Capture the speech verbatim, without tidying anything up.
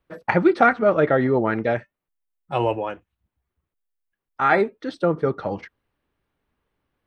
have we talked about, like, are you a wine guy? I love wine. I just don't feel cultured.